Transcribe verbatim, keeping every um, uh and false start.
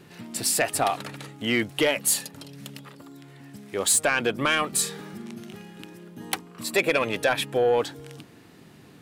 to set up. You get your standard mount, stick it on your dashboard,